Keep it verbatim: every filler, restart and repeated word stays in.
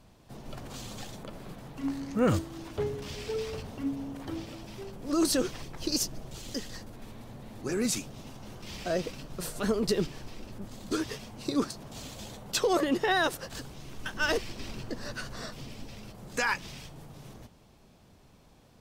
Yeah. Loser, he's... Where is he? I found him, but he was torn in half. I... That...